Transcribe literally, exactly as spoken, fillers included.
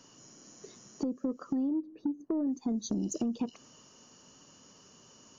They proclaimed peaceful intentions and kept